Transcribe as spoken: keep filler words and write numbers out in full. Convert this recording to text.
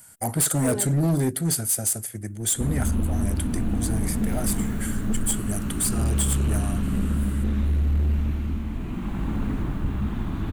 En plus, quand il y a tout le monde et tout, ça, ça, ça te fait des beaux souvenirs. Quand il y a tous tes cousins, et cetera, tu, tu te souviens de tout ça, tu te souviens.